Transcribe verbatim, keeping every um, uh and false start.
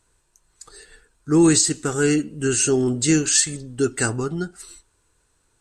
L'eau est séparée de son dioxyde de carbone.